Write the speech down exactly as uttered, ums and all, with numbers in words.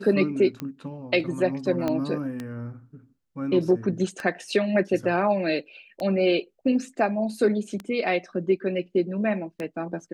connecté. tout le temps, en permanence dans la Exactement. Te- main et heu, ouais, non, Et beaucoup c'est de distractions, c'est ça. et cetera. On est, on est constamment sollicité à être déconnecté de nous-mêmes, en fait, hein, parce que